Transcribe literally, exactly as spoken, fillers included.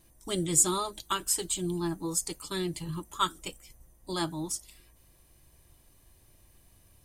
When dissolved oxygen levels decline to hypoxic levels,